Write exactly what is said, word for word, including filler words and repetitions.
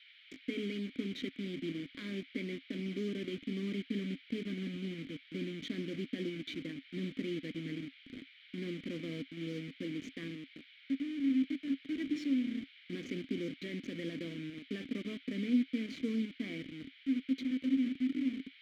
Stella inconcepibili, alte nel tamburo dei timori che lo mettevano a nudo, denunciando vita lucida, non priva di malizia. Non trovò Dio in quell'istante. Non aveva ancora bisogno. Ma sentì l'urgenza della donna, la trovò fremente al suo interno. Ma che c'era donna?